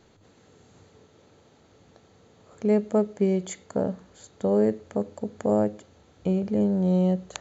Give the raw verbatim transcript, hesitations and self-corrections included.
хлебопечка стоит покупать или нет